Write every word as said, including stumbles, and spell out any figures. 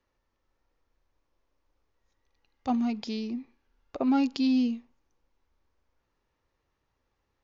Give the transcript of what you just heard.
помоги помоги